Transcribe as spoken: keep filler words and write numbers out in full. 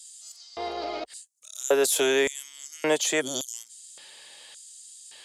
بعد تو دیگه مونه چی برام